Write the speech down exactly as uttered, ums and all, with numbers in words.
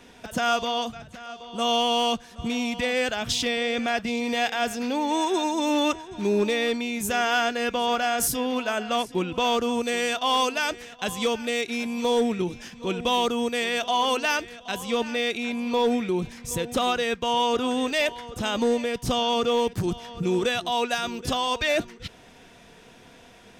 تبا لا می درخشه مدینه از نور، نونه میزنه با رسول الله. گلبارون عالم از یمن این مولود، گلبارون عالم از یمن این مولود. ستاره بارونه تموم تار و پود، نور عالم تابه